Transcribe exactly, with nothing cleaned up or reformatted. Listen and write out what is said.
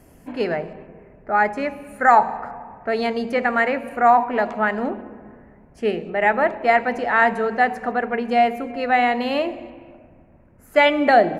કહેવાય? તો આ છે ફ્રોક. તો અહીંયા નીચે તમારે ફ્રોક લખવાનું છે, બરાબર. ત્યાર પછી આ જોતાં જ ખબર પડી જાય શું કહેવાય આને? સેન્ડલ્સ.